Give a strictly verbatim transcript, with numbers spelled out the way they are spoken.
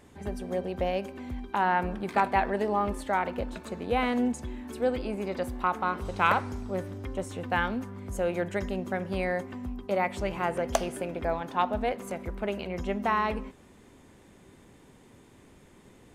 because it's really big. Um, you've got that really long straw to get you to the end. It's really easy to just pop off the top with just your thumb. So you're drinking from here. It actually has a casing to go on top of it. So if you're putting it in your gym bag,